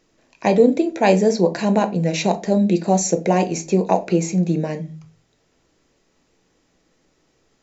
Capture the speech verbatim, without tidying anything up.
I don't think prices will come up in the short term because supply is still outpacing demand.